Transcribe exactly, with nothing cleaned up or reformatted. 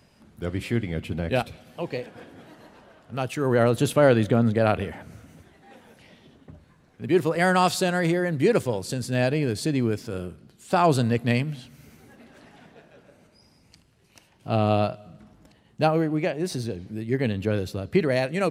They'll be shooting at you next. Yeah, okay. I'm not sure where we are. Let's just fire these guns and get out of here. The beautiful Aronoff Center here in beautiful Cincinnati, the city with a thousand nicknames. Uh, now we, we got, this is, a, you're going to enjoy this a lot. Peter Adams, you know,